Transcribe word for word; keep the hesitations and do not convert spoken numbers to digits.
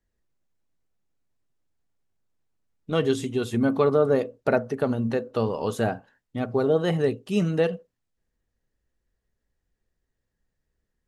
No, yo sí, yo sí me acuerdo de prácticamente todo. O sea, me acuerdo desde kinder.